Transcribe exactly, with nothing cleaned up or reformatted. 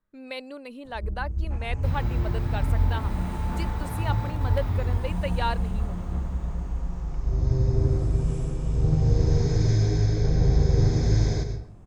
ਮੈਨੂੰ ਨਹੀਂ ਲੱਗਦਾ ਕਿ ਮੈਂ ਤੁਹਾਡੀ ਮਦਦ ਕਰ ਸਕਦਾ ਹਾਂ ਜੇ ਤੁਸੀਂ ਆਪਣੀ ਮਦਦ ਕਰਨ ਲਈ ਤਿਆਰ ਨਹੀਂ ਹੋ।